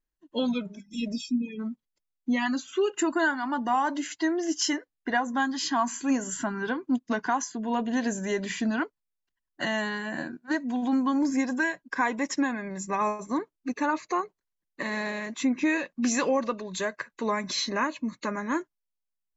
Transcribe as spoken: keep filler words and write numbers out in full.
olurdu diye düşünüyorum. Yani su çok önemli ama dağa düştüğümüz için biraz bence şanslıyız sanırım. Mutlaka su bulabiliriz diye düşünürüm. Ee, ve bulunduğumuz yeri de kaybetmememiz lazım bir taraftan. Ee, çünkü bizi orada bulacak bulan kişiler muhtemelen.